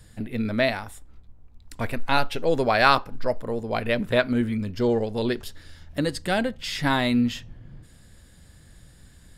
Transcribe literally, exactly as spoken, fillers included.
and in the mouth, I can arch it all the way up and drop it all the way down without moving the jaw or the lips. And it's going to change